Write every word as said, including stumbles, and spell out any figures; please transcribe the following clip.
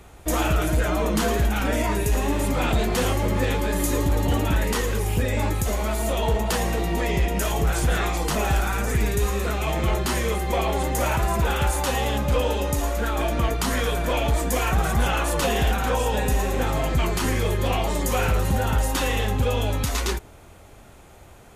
Smiling down from heaven, sipping on my Hennessy. My soul in the wind, no change, fly free. Now all my real boss riders now stand up. Now all my real boss riders now stand up. Now all my real boss riders now stand up.